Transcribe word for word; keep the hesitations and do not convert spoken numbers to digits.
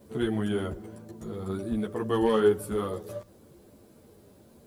Тримує і не пробивається